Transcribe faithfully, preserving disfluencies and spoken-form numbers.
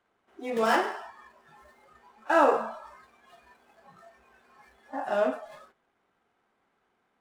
You what? Oh. Uh-oh.